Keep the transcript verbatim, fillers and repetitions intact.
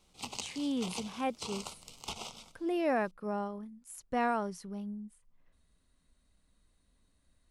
The trees and hedges clearer grow in sparrows' wings.